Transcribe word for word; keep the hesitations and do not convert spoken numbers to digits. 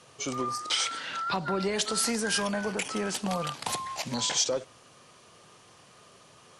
Pa bolje je što si izašao nego da ti je smoran. Znaš šta?